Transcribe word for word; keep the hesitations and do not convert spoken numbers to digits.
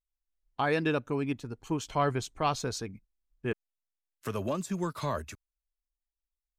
I ended up going into the post-harvest processing. For the ones who work hard to